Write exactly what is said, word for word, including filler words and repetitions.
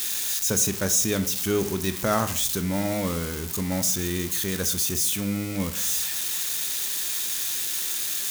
ça s'est passé un petit peu au départ, justement, euh, comment s'est créée l'association.